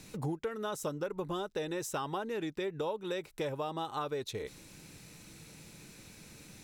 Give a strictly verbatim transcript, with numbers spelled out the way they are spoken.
ઘૂંટણના સંદર્ભમાં તેને સામાન્ય રીતે 'ડોગલેગ' કહેવામાં આવે છે.